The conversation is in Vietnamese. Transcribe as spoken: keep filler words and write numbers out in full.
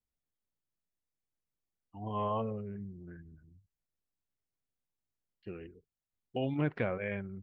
Ôi, trời, ôm hết cả lên.